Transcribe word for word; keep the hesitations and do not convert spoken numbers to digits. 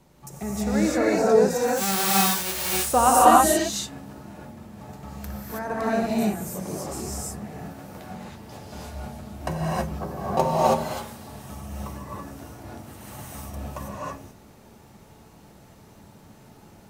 And chorizo is just sausage. We're out of my hands.